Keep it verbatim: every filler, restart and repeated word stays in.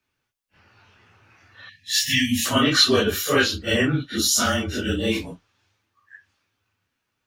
Stereophonics were the first band to sign to the label.